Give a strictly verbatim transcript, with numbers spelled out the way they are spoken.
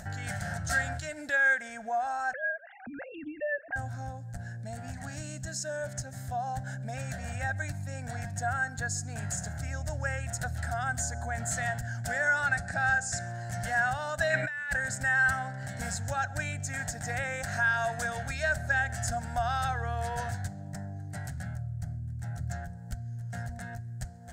Keep drinking dirty water. No hope, maybe we deserve to fall. Maybe everything we've done just needs to feel the weight of consequence. And we're on a cusp, yeah, all that matters now is what we do today. How will we affect tomorrow?